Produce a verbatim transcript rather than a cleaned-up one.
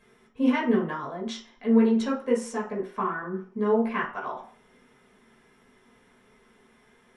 He had no knowledge, and when he took this second farm, no capital.